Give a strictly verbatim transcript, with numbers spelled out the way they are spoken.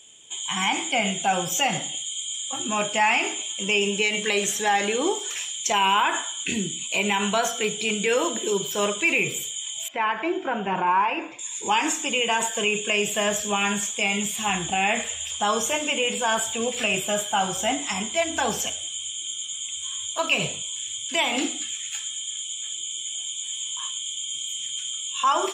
and ten thousand. One more time, in the Indian place value chart, a number split into groups or periods. Starting from the right, ones period has three places, ones, tens, hundred. Thousand periods has two places, thousand and ten thousand. Okay, then how